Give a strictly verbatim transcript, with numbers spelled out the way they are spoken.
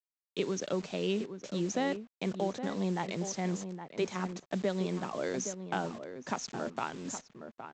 it was okay it was to use okay it, and ultimately in that instance, that they tapped a billion dollars of customer funds. Customer funds.